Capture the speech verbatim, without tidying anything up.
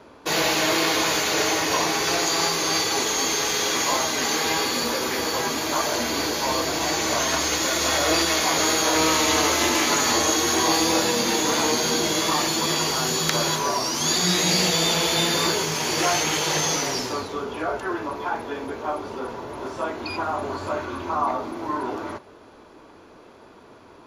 Joker in the pack then becomes the, the safety car or safety cars plural.